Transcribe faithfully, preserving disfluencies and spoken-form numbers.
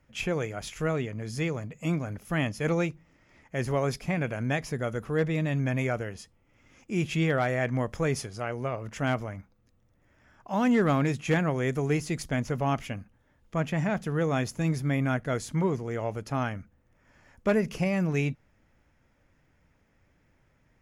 Chile, Australia, New Zealand, England, France, Italy, as well as Canada, Mexico, the Caribbean, and many others. Each year I add more places. I love traveling. On your own is generally the least expensive option, but you have to realize things may not go smoothly all the time. But it can lead